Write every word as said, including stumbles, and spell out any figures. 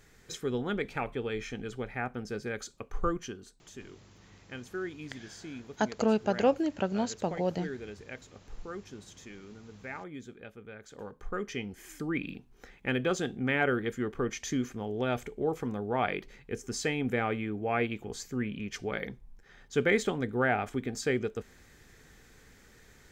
For the limit calculation is what happens as x approaches two. And it's very easy to see. Открой подробный прогноз погоды. It's quite clear that as x approaches two, then the values of f of x are approaching three. And it doesn't matter if you approach two from the left or from the right. It's the same value, y equals three each way. So based on the graph, we can say that the